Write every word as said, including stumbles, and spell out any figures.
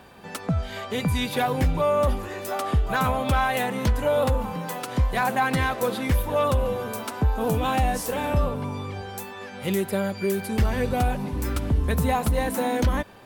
In teacher umbo, now my eritro, Yadania Koshifo, oh my Israel. Anytime I pray to my God, but yes, yes, my